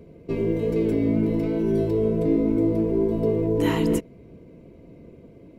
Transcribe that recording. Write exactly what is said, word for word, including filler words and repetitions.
Dert.